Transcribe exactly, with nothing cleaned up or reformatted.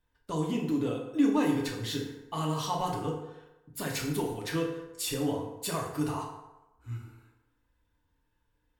到印度的另外一个城市阿拉哈巴德，再乘坐火车前往加尔各答。嗯，